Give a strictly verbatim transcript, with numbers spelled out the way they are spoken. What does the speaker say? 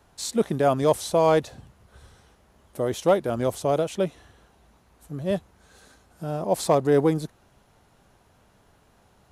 Just looking down the offside, very straight down the offside actually, from here. Uh, offside rear wings